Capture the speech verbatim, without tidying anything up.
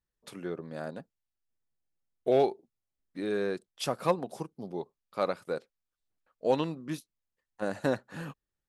hatırlıyorum yani. O e, çakal mı kurt mu bu karakter? Onun bir